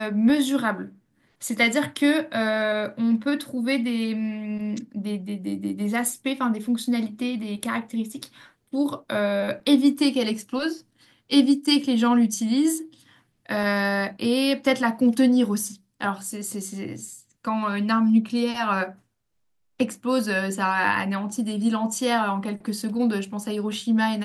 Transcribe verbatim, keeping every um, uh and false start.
euh, mesurable. C'est-à-dire que euh, on peut trouver des, hum, des, des, des, des- des aspects, enfin des fonctionnalités, des caractéristiques pour euh, éviter qu'elle explose, éviter que les gens l'utilisent euh, et peut-être la contenir aussi. Alors c'est, c'est, c'est- c'est- quand une arme nucléaire euh, explose, euh, ça anéantit des villes entières en quelques secondes. Je pense à Hiroshima et